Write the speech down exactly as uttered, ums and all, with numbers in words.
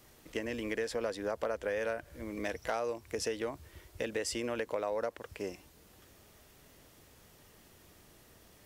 tiene el ingreso a la ciudad para traer a un mercado, qué sé yo, el vecino le colabora porque